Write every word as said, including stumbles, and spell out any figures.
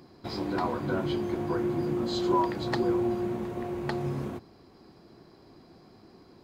Downward action can break even the strongest will.